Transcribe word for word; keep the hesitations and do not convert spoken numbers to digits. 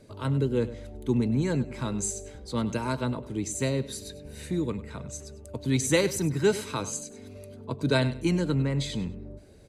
andere dominieren kannst, sondern daran, ob du dich selbst führen kannst, ob du dich selbst im Griff hast, ob du deinen inneren Menschen